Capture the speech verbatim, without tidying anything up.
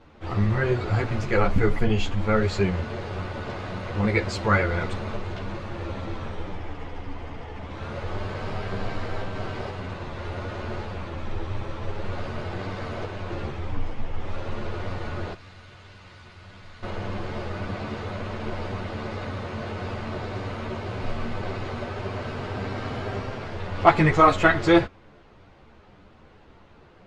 I'm really hoping to get that field finished very soon. I want to get the sprayer out. Back in the class tractor.